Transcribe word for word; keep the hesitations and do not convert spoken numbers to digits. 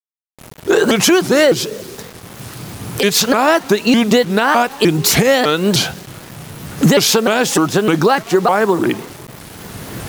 The truth is, it's not that you did not intend this semester to neglect your Bible reading.